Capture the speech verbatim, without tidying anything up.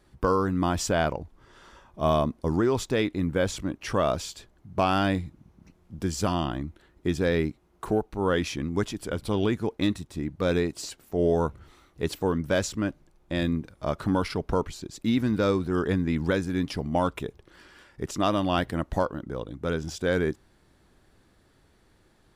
burr in my saddle. Um, a real estate investment trust, by design, is a corporation, which it's, it's a legal entity, but it's for it's for investment and uh, commercial purposes. Even though they're in the residential market, it's not unlike an apartment building, but instead it